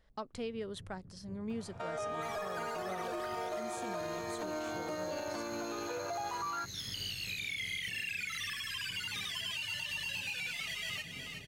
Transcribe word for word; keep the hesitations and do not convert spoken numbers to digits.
Octavia was practicing her music lesson in the parlor below and singing in sweet, shrill